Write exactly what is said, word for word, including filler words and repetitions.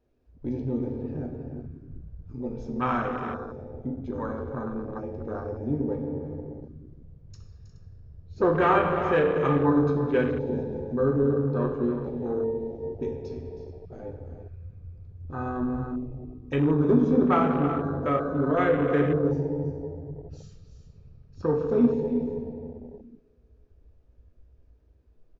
We just know that it happened. I'm going to submit. I did. You weren't a permanent right to God anyway. So God said, I'm going to judge you. Murder, adultery, the whole bit. Right? Um, and what was interesting about uh, Uriah was that he was so faithful.